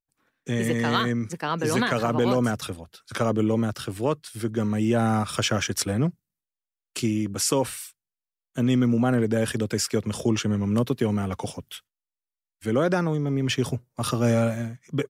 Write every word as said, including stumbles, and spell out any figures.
זה קרה, זה קרה בלא מעט חברות. זה קרה בלא מעט חברות. זה קרה בלא מעט חברות, וגם היה חשש אצלנו, כי בסוף אני ממומן על ידי היחידות העסקיות מחול שמממנות אותי או מהלקוחות. ולא ידענו אם הם ימשיכו אחרי,